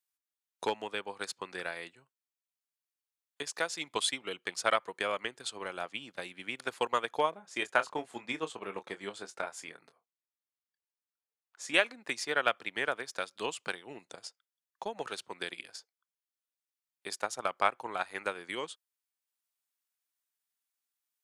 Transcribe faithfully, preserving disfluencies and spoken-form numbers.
¿Cómo debo responder a ello? Es casi imposible el pensar apropiadamente sobre la vida y vivir de forma adecuada si estás confundido sobre lo que Dios está haciendo. Si alguien te hiciera la primera de estas dos preguntas, ¿cómo responderías? ¿Estás a la par con la agenda de Dios?